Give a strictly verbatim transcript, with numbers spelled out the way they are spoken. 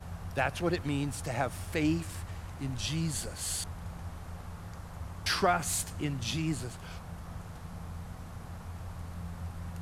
That's what it means to have faith in Jesus. Trust in Jesus.